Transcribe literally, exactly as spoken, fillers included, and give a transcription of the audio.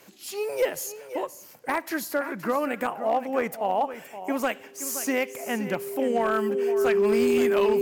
Genius. Well, after it started growing, it got all the way tall. It was like sick and deformed. It's like lean over.